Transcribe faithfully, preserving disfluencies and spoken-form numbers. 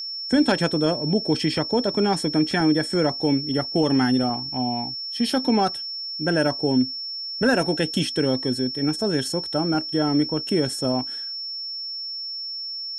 fönt hagyhatod a bukó sisakot, akkor én azt szoktam csinálni, ugye fölrakom így a kormányra a sisakomat, belerakom, belerakok egy kis törölközőt. Én azt azért szoktam, mert ugye amikor kijössz a